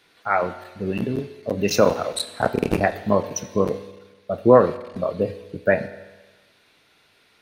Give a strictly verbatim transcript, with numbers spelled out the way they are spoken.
Out the window of the show house, happy he had motor to pull, but worried about the repayment.